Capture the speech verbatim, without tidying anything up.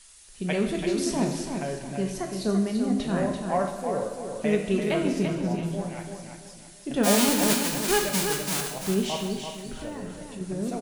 He noted himself that he had said so many a time, he would do anything for me. You don't have to wish, prayer, you know.